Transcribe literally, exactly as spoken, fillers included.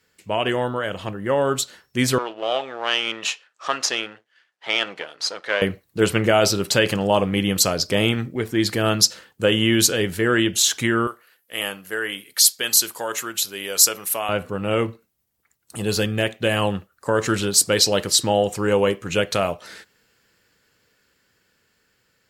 body armor at one hundred yards. These are long-range hunting handguns, okay? There's been guys that have taken a lot of medium-sized game with these guns. They use a very obscure and very expensive cartridge, the uh, seven five Bruneau. It is a neck-down cartridge. It's basically like a small three oh eight projectile.